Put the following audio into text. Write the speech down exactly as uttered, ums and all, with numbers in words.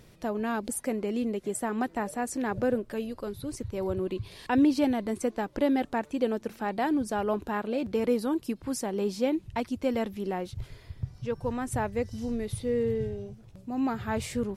taunawa biskan dalilin da ke sa matasa suna barin kayyukan su su tai wani wuri. Amis jeunes, dans cette première partie de notre fada, nous allons parler des raisons qui poussent les jeunes à quitter leur village. Je commence avec vous, monsieur Maman Hachuru.